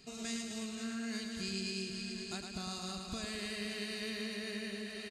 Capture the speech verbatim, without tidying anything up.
मैं उनकी अता पर